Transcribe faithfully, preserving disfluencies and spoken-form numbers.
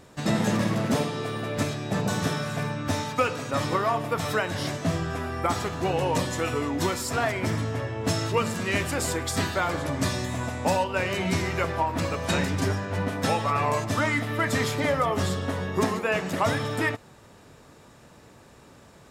The number of the French that at Waterloo were slain was near to sixty thousand, all laid upon the plain of our brave British heroes, who their courage did